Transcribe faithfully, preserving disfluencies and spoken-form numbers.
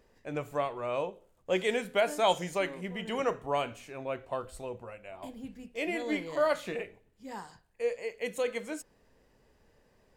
in the front row. Like, in his best That's self, he's so like, he'd funny. be doing a brunch in, like, Park Slope right now. And he'd be And he'd be crushing. It. Yeah. It, it, it's like, if this...